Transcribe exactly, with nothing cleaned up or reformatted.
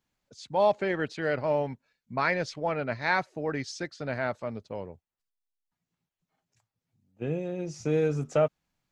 Small favorites here at home, minus one and a half, forty-six and a half on the total. This is a tough